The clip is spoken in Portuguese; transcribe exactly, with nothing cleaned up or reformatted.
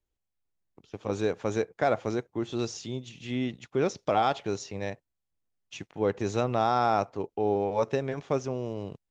Pra você fazer, fazer, cara, fazer cursos assim de, de, de coisas práticas, assim, né? Tipo artesanato, ou até mesmo fazer um